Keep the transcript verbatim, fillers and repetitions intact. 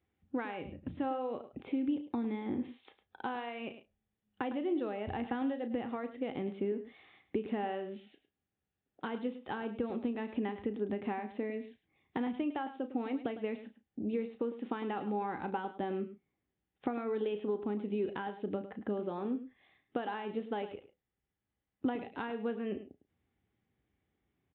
Right. So, to be honest, I I did enjoy it. I found it a bit hard to get into because I just, I don't think I connected with the characters. And I think that's the point. Like, there's, you're supposed to find out more about them from a relatable point of view as the book goes on. But I just, like, like, I wasn't,